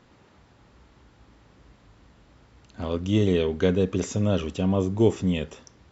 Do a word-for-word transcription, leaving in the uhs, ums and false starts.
алгерия угадай персонажа у тебя мозгов нет